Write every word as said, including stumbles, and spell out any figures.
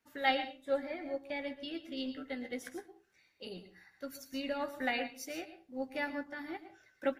Light जो है वो क्या रखी है, three into ten raise to eight. तो स्पीड ऑफ लाइट से वो क्या होता है,